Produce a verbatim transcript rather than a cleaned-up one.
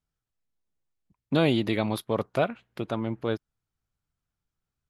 No, y digamos portar, tú también puedes.